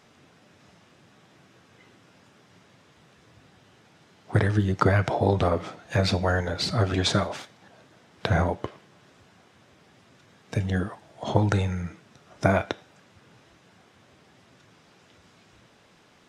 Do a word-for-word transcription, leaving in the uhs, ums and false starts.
Whatever you grab hold of as awareness of yourself to help, then you're holding that.